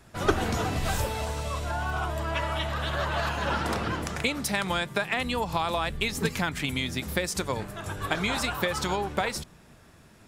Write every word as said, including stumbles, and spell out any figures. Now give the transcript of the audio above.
In Tamworth, the annual highlight is the Country Music Festival, a music festival based